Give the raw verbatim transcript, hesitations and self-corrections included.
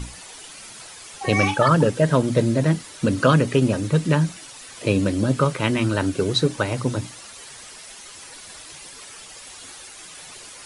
Thì mình có được cái thông tin đó đó, mình có được cái nhận thức đó, thì mình mới có khả năng làm chủ sức khỏe của mình.